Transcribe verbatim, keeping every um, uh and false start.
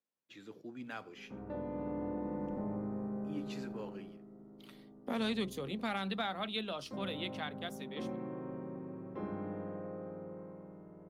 چیز خوبی نباشی. این یه چیز واقعیه. بله دکتر، این پرنده به هر حال یه لاشخوره، یه کرکسه، بهش